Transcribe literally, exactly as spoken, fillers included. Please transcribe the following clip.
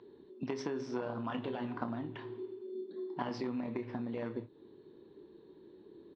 This is a multi-line comment, as you may be familiar with